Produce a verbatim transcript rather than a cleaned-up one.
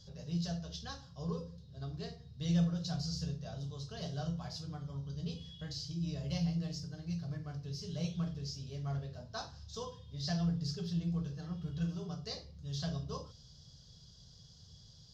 Reach ಆದ ತಕ್ಷಣ ಅವರು ನಮಗೆ ಬೇಗ ಬಿಡೋ ಚಾನ್ಸಸ್ ಇರುತ್ತೆ. ಅದಕ್ಕೋಸ್ಕರ ಎಲ್ಲರೂ ಪಾರ್ಟಿಸಿಪೇಟ್ ಮಾಡ್ಕೊಂಡು ಕೊಡ್ತೀನಿ ಫ್ರೆಂಡ್ಸ್. ಈ ಐಡಿಯಾ ಹೆಂಗೆ ಅನಿಸ್ತದೆ ನನಗೆ ಕಮೆಂಟ್ ಮಾಡಿ ತಿಳಿಸಿ, ಲೈಕ್ ಮಾಡಿ ತಿಳಿಸಿ ಏನು ಮಾಡಬೇಕಂತ. ಸೊ ಇನ್ಸ್ಟಾಗ್ರಾಮ್ ಡಿಸ್ಕ್ರಿಪ್ಷನ್ ಲಿಂಕ್ ಕೊಟ್ಟಿರ್ತೀನಿ ನಾನು, ಟ್ವಿಟರ್ದು ಮತ್ತೆ ಇನ್ಸ್ಟಾಗ್ರಾಮ್ದು.